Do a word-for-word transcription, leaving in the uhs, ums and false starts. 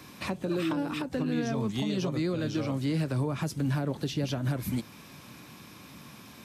حتى حتى ل واحد جانفي ولا اثنين جانفي، هذا هو حسب النهار وقتاش يرجع نهار الاثنين.